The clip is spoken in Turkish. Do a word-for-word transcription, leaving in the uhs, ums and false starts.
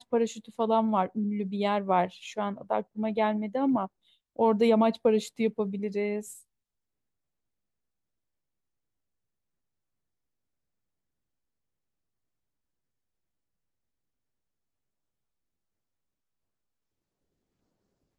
paraşütü falan var. Ünlü bir yer var. Şu an adı aklıma gelmedi ama orada yamaç paraşütü yapabiliriz.